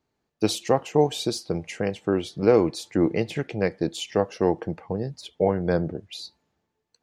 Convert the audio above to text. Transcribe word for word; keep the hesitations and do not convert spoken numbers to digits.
The structural system transfers loads through interconnected structural components or members.